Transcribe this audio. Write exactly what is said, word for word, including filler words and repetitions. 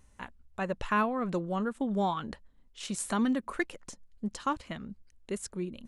By the power of the wonderful wand, she summoned a cricket and taught him this greeting.